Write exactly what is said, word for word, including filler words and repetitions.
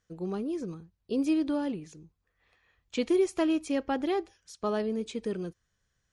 гуманизма – индивидуализм. Четыре столетия подряд, с половины четырнадцатого